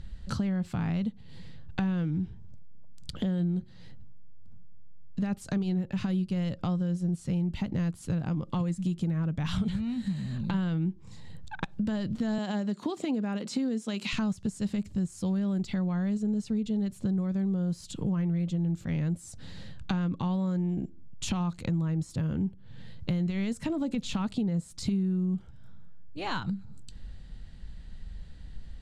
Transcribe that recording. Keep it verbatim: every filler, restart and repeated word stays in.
clarified. Um, and that's, I mean, how you get all those insane pet nets that I'm always geeking out about. Mm-hmm. um, but the uh, the cool thing about it too is like how specific the soil and terroir is in this region. It's the northernmost wine region in France, um, all on chalk and limestone, and there is kind of like a chalkiness to, yeah.